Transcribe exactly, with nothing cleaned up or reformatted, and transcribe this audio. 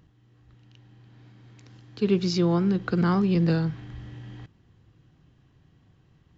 телевизионный канал еда